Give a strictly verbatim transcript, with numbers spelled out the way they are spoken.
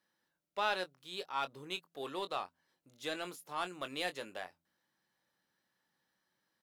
भारत गी आधुनिक पोलो दा जन्मस्थान मन्नेआ जंदा ऐ।